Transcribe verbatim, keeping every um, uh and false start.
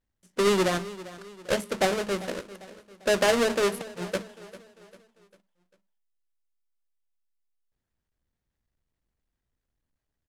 Instagram, es totalmente diferente, totalmente diferente.